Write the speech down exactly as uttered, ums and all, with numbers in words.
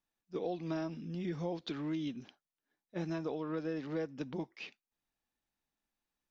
The old man knew how to read, and had already read the book.